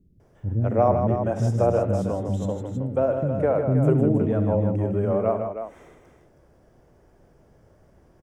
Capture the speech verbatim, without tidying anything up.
Rabbmästaren som, som verkar förmodligen har Gud att göra.